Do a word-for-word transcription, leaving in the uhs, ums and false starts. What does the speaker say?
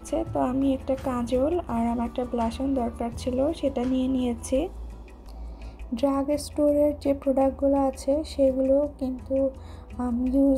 আচ্ছা, তো আমি একটা কাজল আর আমার একটা ব্লাশন দরকার ছিল, সেটা নিয়ে নিয়েছি। ড্রাগ স্টোরের যে প্রোডাক্টগুলো আছে সেগুলো কিন্তু ইউজ